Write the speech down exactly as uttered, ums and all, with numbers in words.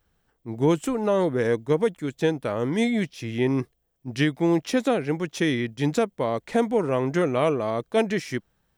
Gosu Nangwe Gobakyu Center Miyu Chiyin Jikung Chezang Rinpoche Jinzapa Kempo Rangjo La La Countryship